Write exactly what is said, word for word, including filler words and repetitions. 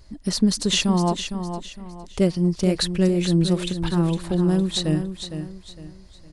As Mister Sharp deadened the explosions of the powerful motor.